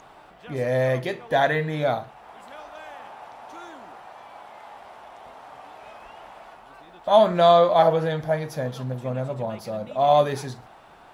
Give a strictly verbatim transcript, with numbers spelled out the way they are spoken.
Yeah, get that in here. Oh no, I wasn't even paying attention. They've gone down the blind side. Oh, this is